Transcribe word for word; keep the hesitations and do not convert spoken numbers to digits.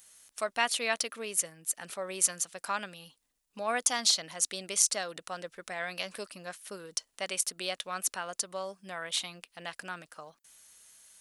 For patriotic reasons and for reasons of economy, more attention has been bestowed upon the preparing and cooking of food that is to be at once palatable, nourishing, and economical.